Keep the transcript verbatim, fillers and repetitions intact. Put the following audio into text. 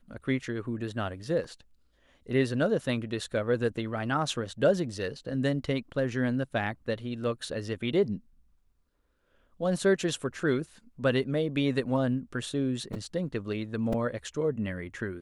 a creature who does not exist. It is another thing to discover that the rhinoceros does exist and then take pleasure in the fact that he looks as if he didn't. One searches for truth, but it may be that one pursues instinctively the more extraordinary truth.